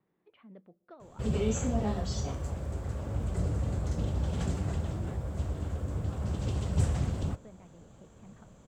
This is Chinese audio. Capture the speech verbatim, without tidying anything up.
传的不够啊。